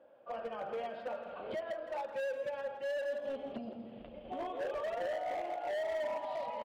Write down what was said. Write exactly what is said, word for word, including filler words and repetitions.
Na festa, quero saber cadê o Tutu.